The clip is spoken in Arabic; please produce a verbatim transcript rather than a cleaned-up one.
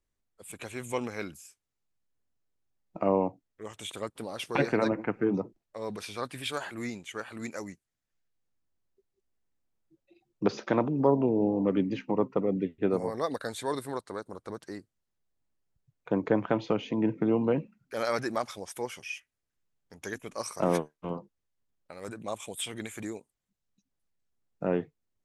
في كافيه في فالم هيلز. اه، رحت اشتغلت معاه شويه فاكر انا هناك. الكافيه ده. اه بس اشتغلت فيه شويه حلوين، شويه حلوين قوي. بس كان ابوك برضو ما بيديش مرتب قد كده ما هو برضو. لا، ما كانش برضه في مرتبات. مرتبات ايه؟ كان كام، خمسة وعشرين جنيه في اليوم باين؟ انا بادئ معاه ب خمستاشر. انت جيت متاخر. اه اه. انا بادئ معاه ب خمستاشر جنيه في اليوم. ايوه.